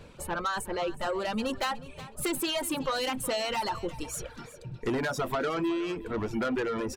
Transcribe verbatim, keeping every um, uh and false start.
armadas a la dictadura militar, se sigue sin poder acceder a la justicia. Elena Zaffaroni, representante de la organización